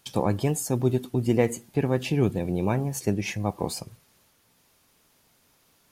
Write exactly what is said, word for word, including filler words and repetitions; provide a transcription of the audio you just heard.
что Агентство будет уделять первоочередное внимание следующим вопросам.